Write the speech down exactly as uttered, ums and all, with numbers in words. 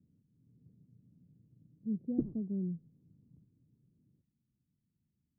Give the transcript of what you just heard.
уйти от погони.